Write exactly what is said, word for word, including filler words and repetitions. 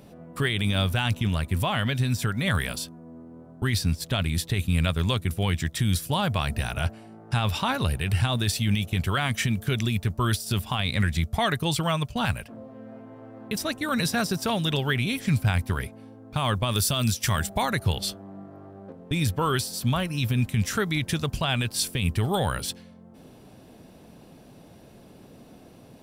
creating a vacuum-like environment in certain areas. Recent studies taking another look at Voyager two's flyby data have highlighted how this unique interaction could lead to bursts of high-energy particles around the planet. It's like Uranus has its own little radiation factory, powered by the sun's charged particles. These bursts might even contribute to the planet's faint auroras,